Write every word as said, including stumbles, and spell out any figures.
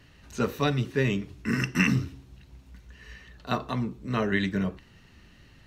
It's a funny thing. I'm not really gonna